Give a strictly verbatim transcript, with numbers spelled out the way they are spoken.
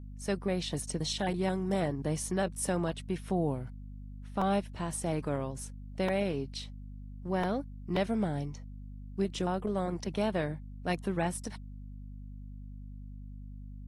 So gracious to the shy young men they snubbed so much before. Five passé girls, their age. Well, never mind. We'd jog along together, like the rest of